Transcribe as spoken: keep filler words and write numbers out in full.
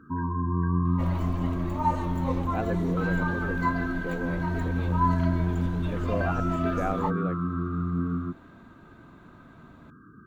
I like really like I wanted to go uh, with anyone. And so I had to sit down really like